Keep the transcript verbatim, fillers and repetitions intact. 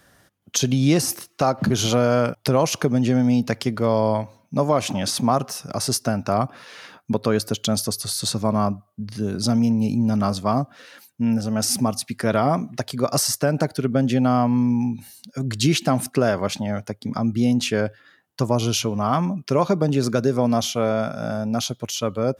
Czyli jest tak, że troszkę będziemy mieli takiego, no właśnie, smart asystenta, bo to jest też często stosowana zamiennie inna nazwa, zamiast smart speakera, takiego asystenta, który będzie nam gdzieś tam w tle, właśnie w takim ambiencie towarzyszył nam, trochę będzie zgadywał nasze, nasze potrzeby.